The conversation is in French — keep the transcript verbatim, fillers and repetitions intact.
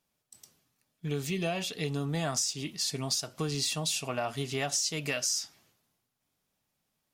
Le village est nommé ainsi selon sa position sur la rivière Siegas.